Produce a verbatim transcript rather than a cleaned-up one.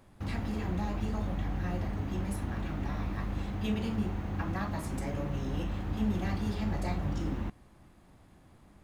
ถ้าพี่ทำได้พี่ก็คงทำให้แต่คือพี่ไม่สามารถทำได้ค่ะพี่ไม่ได้มีอำนาจตัดสินใจตรงนี้พี่มีหน้าที่แค่มาแจ้งน้องอิม